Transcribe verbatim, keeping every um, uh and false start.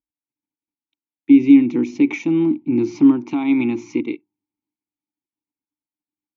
Busy intersection in the summertime in a city.